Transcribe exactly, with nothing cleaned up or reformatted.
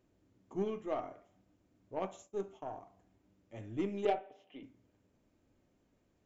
Gul Drive, Rochester Park and Lim Liak Street.